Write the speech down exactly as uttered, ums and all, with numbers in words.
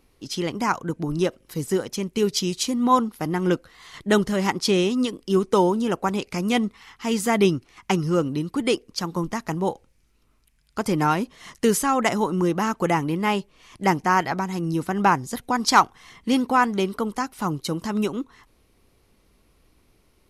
vị trí lãnh đạo được bổ nhiệm phải dựa trên tiêu chí chuyên môn và năng lực, đồng thời hạn chế những yếu tố như là quan hệ cá nhân hay gia đình ảnh hưởng đến quyết định trong công tác cán bộ. Có thể nói, từ sau Đại hội mười ba của Đảng đến nay, Đảng ta đã ban hành nhiều văn bản rất quan trọng liên quan đến công tác phòng chống tham nhũng